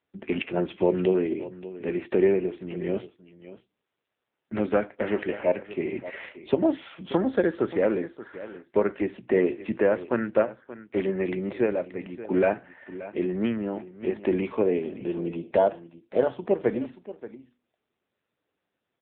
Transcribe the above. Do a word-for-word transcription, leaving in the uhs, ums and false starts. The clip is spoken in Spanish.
el trasfondo de, de la historia de los niños nos da a reflejar que somos somos seres sociables, porque si te si te das cuenta, el, en el inicio de la película, el niño, este el hijo de, del militar, era súper feliz,